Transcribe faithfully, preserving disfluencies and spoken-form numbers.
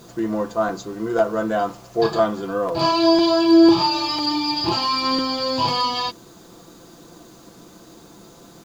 three more times. So we're going to do that rundown four times in a row.